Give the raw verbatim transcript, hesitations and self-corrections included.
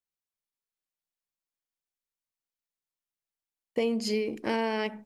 Entendi. Ah,